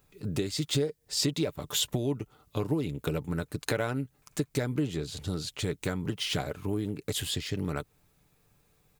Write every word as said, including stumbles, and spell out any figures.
دیسی چھےٚ city of Oxford rowing club منعقد کران تہٕ کیمبرجز ہنٛز چھےٚ کیمبرج شائر روئنگ ایسوسی ایشن منعقد